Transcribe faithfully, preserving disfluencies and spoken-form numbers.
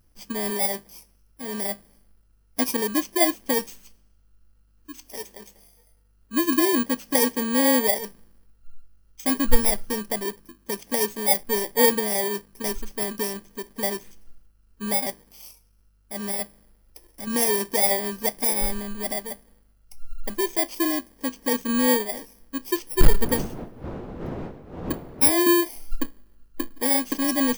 Actually, this place takes this place this game takes place in rural. Some people might think that it takes place in like the urban places where games take place. Map and uh, America and Japan and whatever. But this actually takes place in rural, which is cool because and uh, Sweden is